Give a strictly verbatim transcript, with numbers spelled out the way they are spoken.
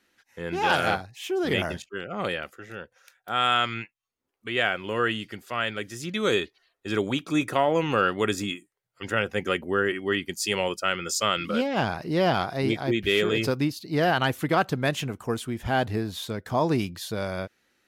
And yeah, uh, sure they are. Sure, oh yeah, for sure. Um, but yeah, and Laurie, you can find like, does he do a? Is it a weekly column or what is he? I'm trying to think like where where you can see him all the time in the Sun. But yeah, yeah, I, weekly, I, daily. Sure it's at least yeah, and I forgot to mention, of course, we've had his uh, colleagues. Uh,